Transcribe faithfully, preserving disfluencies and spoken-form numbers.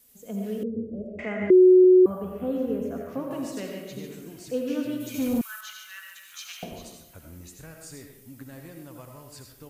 and reading external behaviors or coping strategies, it will be too much work to change. Администрации мгновенно ворвался в топ